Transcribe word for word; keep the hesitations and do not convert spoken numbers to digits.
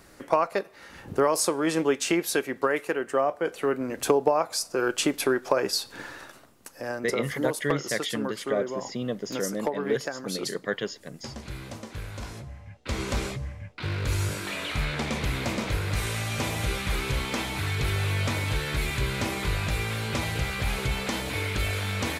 pocket. They're also reasonably cheap, so if you break it or drop it, throw it in your toolbox. They're cheap to replace. And, the uh, introductory part, the section describes really well. the scene of the sermon and, and lists the major system. participants.